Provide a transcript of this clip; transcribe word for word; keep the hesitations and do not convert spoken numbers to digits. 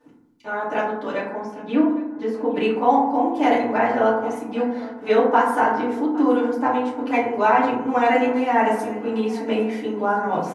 A tradutora conseguiu descobrir qual, como que era a linguagem, ela conseguiu ver o passado e o futuro, justamente porque a linguagem não era linear, assim, com início, meio e fim, igual a nossa.